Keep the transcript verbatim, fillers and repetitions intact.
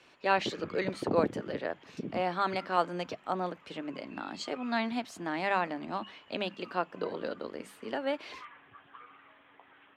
yaşlılık, ölüm sigortaları, e, hamile kaldığındaki analık primi denilen şey, bunların hepsinden yararlanıyor. Emeklilik hakkı da oluyor dolayısıyla ve